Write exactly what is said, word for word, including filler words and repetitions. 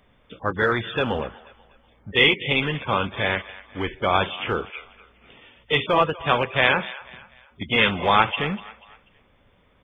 are very similar. They came in contact with God's church. They saw the telecast, began watching,